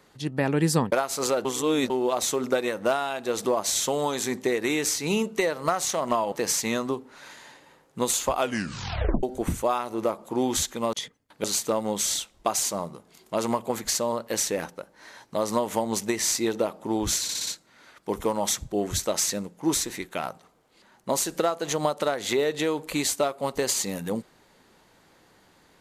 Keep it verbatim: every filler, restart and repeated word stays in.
de Belo Horizonte. Graças a Deus, a solidariedade, as doações, o interesse internacional acontecendo, nos alivia um pouco o fardo da cruz que nós estamos passando. Mas uma convicção é certa, nós não vamos descer da cruz porque o nosso povo está sendo crucificado. Não se trata de uma tragédia o que está acontecendo, é um